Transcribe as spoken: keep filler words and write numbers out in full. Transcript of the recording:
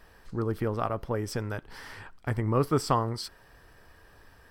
really feels out of place, and that I think most of the songs